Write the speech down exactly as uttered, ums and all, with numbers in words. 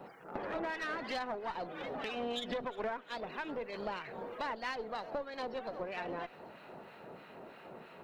Sunana Hajiya Hauwa Abu. Kin jefa ƙuri'a? Alhamdulillah ba layi ba komai na jefa ƙuri'a na.